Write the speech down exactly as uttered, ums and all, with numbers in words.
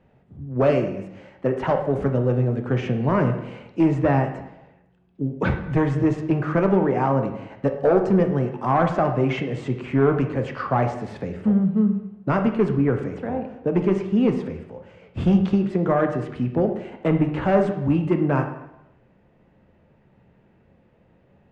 ways that it's helpful for the living of the Christian life is that there's this incredible reality that ultimately our salvation is secure because Christ is faithful. Mm-hmm. Not because we are faithful, right. but because he is faithful. He keeps and guards his people, and because we did not